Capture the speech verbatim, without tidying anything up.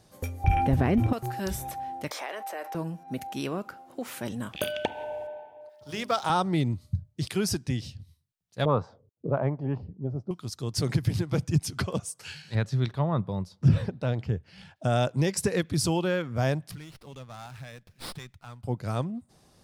Der Wein-Podcast der Kleinen Zeitung mit Georg Hofellner. Lieber Armin, ich grüße dich. Servus. Oder eigentlich, mir ist du grüß Gott sagen, ich bin ja bei dir zu Gast. Herzlich willkommen bei uns. Danke. Äh, nächste Episode, Weinpflicht oder Wahrheit, steht am Programm.